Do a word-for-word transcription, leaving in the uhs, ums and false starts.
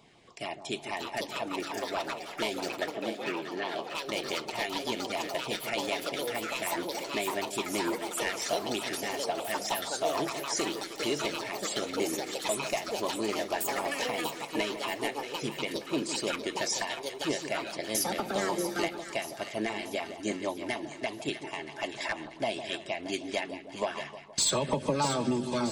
การที่ทานพระธรรมวิภาวันนายกรัฐมนตรีลาวได้เดินทางเยี่ยมยามประเทศไทยอย่างเป็นทางการในวันที่หนึ่งถึงสองมิถุนายนสองพันยี่สิบสองซึ่งถือเป็นภาคส่วนหนึ่งของการร่วมมือระหว่างลาวไทยในฐานะที่เป็นหุ้นส่วนยุทธศาสตร์เพื่อการเจริญเติบโตและการพัฒนาอย่างยืนยงนั่งดังที่ทานพันคำได้ให้การยืนยันว่าสปป.ลาวมีความ